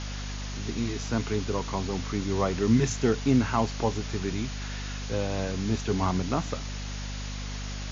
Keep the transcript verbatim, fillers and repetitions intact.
sempre intro causa un preview writer, Mister In-House Positivity, uh, Mister Mohammed Nasser.